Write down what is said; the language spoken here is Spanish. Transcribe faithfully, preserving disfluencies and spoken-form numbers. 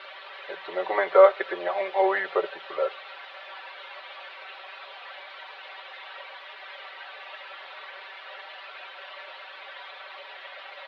Tú me comentabas que tenías un hobby particular.